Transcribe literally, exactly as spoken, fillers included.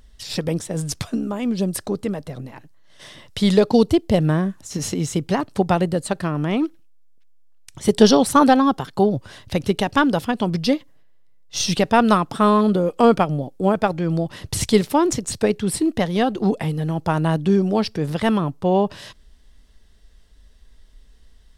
Je sais bien que ça se dit pas de même, j'ai un petit côté maternel. Puis le côté paiement, c'est, c'est, c'est plate, il faut parler de ça quand même. C'est toujours cent dollars par cours. Fait que tu es capable de faire ton budget. Je suis capable d'en prendre un par mois ou un par deux mois. Puis ce qui est le fun, c'est que tu peux être aussi une période où, hey, non, non, pendant deux mois, je peux vraiment pas